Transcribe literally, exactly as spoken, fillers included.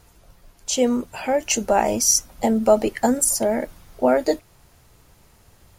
Jim Hurtubise and Bobby Unser were the